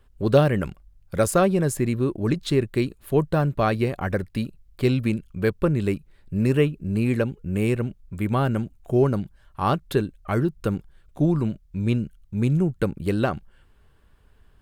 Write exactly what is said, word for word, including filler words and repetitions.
உதாரணம் ரசாயன செறிவு ஒளிச்சேர்க்கை ஃபோட்டான் பாய அடர்த்தி கெல்வின் வெப்பநிலை நிறை நீளம் நேரம் விமானம் கோணம் ஆற்றல் அழுத்தம் கூலும் மின் மின்னூட்டம் எல்லாம்